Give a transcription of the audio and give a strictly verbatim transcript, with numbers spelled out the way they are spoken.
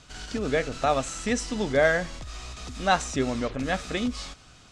Que lugar que eu tava? Sexto lugar. Nasceu uma minhoca na minha frente.